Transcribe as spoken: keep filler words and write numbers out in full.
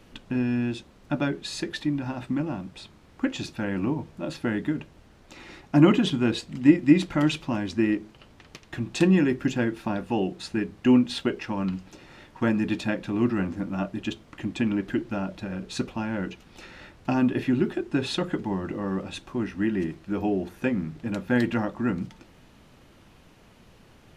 is about sixteen and a half milliamps, which is very low. That's very good. I notice with this, the, these power supplies, they continually put out five volts. They don't switch on when they detect a load or anything like that. They just continually put that uh, supply out. And if you look at the circuit board, or I suppose really the whole thing, in a very dark room,